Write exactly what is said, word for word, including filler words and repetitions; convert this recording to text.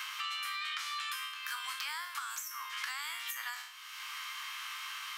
Kemudian masukkan serat